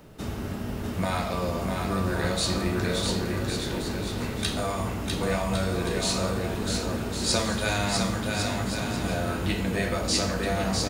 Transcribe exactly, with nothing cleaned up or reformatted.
my uh, my brother at L C D pistol. Uh, we all know that it's uh, summertime, summertime, uh, getting to be about summertime.